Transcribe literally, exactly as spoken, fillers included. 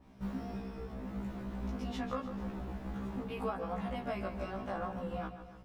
จริงๆฉันก็ดีกว่านะถ้าได้ไปกับแกตั้งแต่รอบนี้อ่ะ